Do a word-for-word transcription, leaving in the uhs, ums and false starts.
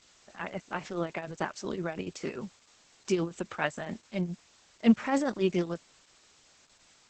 I, I feel like I was absolutely ready to deal with the present and and presently deal with